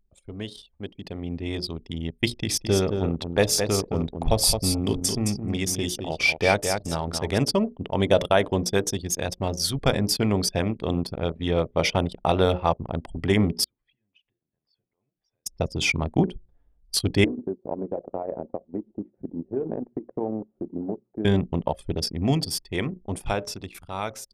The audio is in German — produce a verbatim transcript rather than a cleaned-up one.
Für mich mit Vitamin D so die wichtigste und beste und kosten-nutzen-mäßig auch stärkste Nahrungsergänzung. Und Omega drei grundsätzlich ist erst mal super entzündungshemmend und, äh, wir wahrscheinlich alle haben ein Problem mit zu viel Das ist schon mal gut. Zudem ist Omega drei einfach wichtig für die Hirnentwicklung, für die Muskeln und auch für das Immunsystem. Und falls du dich fragst,